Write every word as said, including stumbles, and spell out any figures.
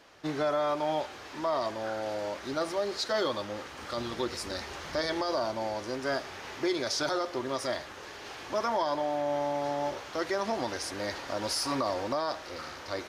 新柄のまああの稲妻に近いようなも感じの鯉ですね。大変まだあの全然紅が仕上がっておりません。まあでもあの体型の方もですね、あの素直な、えー、体